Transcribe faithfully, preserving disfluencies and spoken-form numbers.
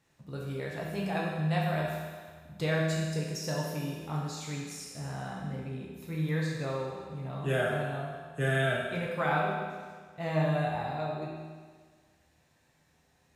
couple of years. I think I would never have dared to take a selfie on the streets uh, maybe three years ago, you know, yeah. Uh, yeah, yeah. in a crowd. Uh, I would